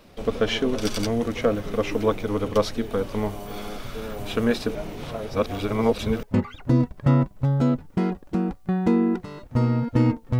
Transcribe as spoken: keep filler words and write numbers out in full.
Потащил, где-то мы выручали, хорошо блокировали броски, поэтому все вместе